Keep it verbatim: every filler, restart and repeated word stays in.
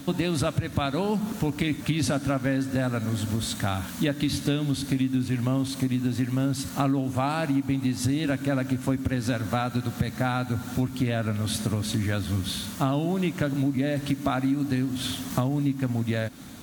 Deus a preparou porque quis através dela nos buscar. E aqui estamos, queridos irmãos, queridas irmãs, a louvar e bendizer aquela que foi preservada do pecado, porque ela nos trouxe Jesus. A única mulher que pariu Deus, a única mulher.